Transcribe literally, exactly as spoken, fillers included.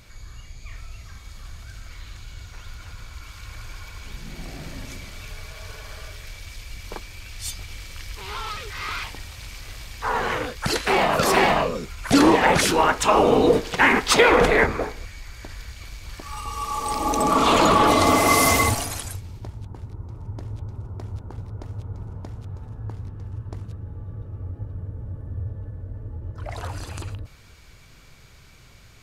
Do as you are told and kill him!